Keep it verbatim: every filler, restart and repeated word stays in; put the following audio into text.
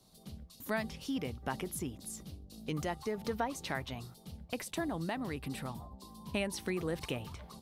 front heated bucket seats, inductive device charging, external memory control, hands-free liftgate,